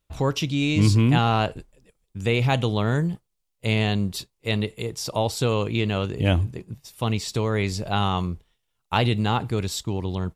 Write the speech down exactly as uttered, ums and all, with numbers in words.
Portuguese, mm-hmm. uh, they had to learn, and and it's also, you know, yeah. the, the funny stories. Um, I did not go to school to learn